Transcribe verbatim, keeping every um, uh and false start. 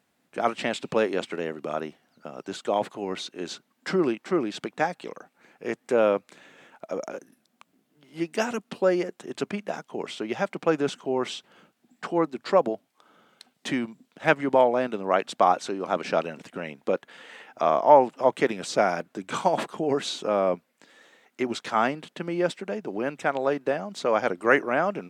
got a chance to play it yesterday, everybody. Uh, this golf course is truly, truly spectacular. It uh, uh, you got to play it. It's a Pete Dye course, so you have to play this course toward the trouble to have your ball land in the right spot so you'll have a shot in at the green. But uh, all all kidding aside, the golf course, uh, it was kind to me yesterday. The wind kind of laid down, so I had a great round and